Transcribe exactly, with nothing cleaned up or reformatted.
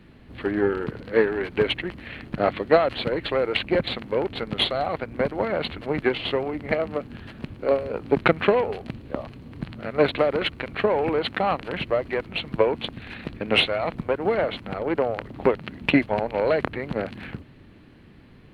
for your area district. Uh, for God's sakes, let us get some votes in the South and Midwest, and we just so we can have uh, uh, the control. Yeah. And let's let us control this Congress by getting some votes in the South and Midwest. Now, we don't quit keep on electing uh,